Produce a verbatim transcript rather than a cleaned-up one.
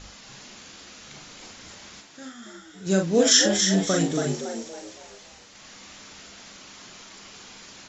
Я больше не пойду.